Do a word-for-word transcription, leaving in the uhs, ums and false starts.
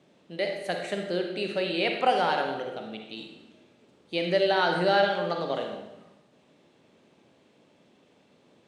Section thirty five A പ്രകാരമുള്ളൊരു committee എന്തെല്ലാം അധികാരങ്ങളുണ്ടെന്ന് പറയുന്നു.